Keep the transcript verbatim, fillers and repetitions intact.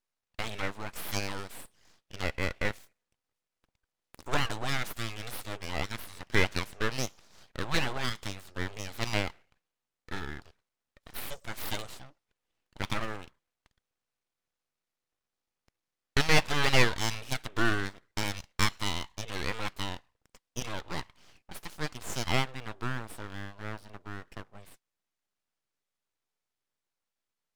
and, you know, rough sales, you know, it, it's one of the weirdest things, and this is going to be, like, this is a podcast about me, and one of the weird things about me is I'm not, um, super social, like, I don't, I'm not going out and hit the bird, and at the, you know, I'm at the, you know, what, what's the freaking shit, I haven't been to bird so long, I was in the bird a couple weeks.